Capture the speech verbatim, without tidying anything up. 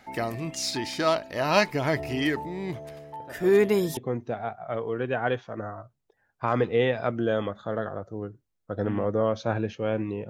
Ganz sicher Ärger geben. König. كنت اوريدي عارف انا هعمل ايه قبل ما اتخرج على طول، فكان الموضوع سهل شويه اني